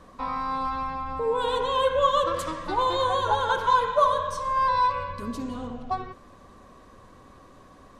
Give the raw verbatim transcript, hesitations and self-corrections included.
When I want what I want, don't you know?